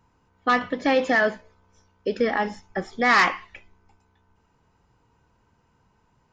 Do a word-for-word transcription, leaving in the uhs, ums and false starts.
Fried potatoes, eaten as a snack.